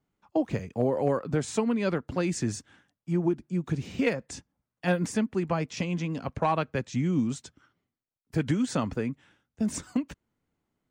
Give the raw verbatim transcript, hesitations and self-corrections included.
Okay, or or there's so many other places you would you could hit, and simply by changing a product that's used to do something, then something